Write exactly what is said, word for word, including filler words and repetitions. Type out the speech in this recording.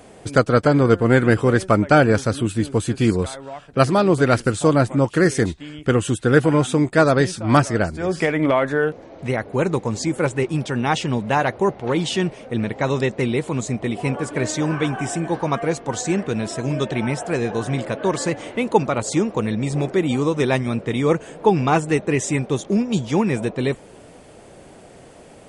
Está tratando de poner mejores pantallas a sus dispositivos. Las manos de las personas no crecen, pero sus teléfonos son cada vez más grandes. De acuerdo con cifras de International Data Corporation, el mercado de teléfonos inteligentes creció un veinticinco coma tres por ciento en el segundo trimestre de dos mil catorce en comparación con el mismo periodo del año anterior, con más de trescientos un millones de teléfonos